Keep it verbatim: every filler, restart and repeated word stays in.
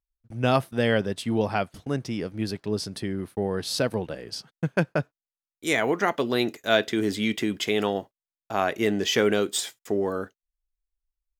enough there that you will have plenty of music to listen to for several days. Yeah, we'll drop a link uh, to his YouTube channel uh, in the show notes for